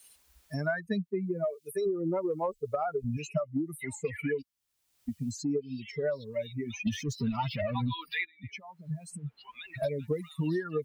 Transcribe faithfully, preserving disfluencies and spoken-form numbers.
And I think the you know the thing to remember most about it is just how beautiful Sophia. You can see it in the trailer right here. She's just a knockout. And Charlton Heston had a great career of